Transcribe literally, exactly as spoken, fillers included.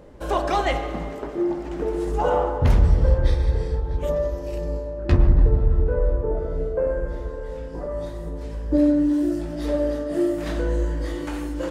¡Focode!